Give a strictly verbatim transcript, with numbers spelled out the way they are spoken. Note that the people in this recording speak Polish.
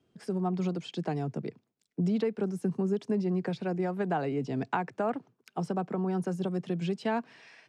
Znowu mam dużo do przeczytania o tobie. D J, producent muzyczny, dziennikarz radiowy, dalej jedziemy. Aktor, osoba promująca zdrowy tryb życia,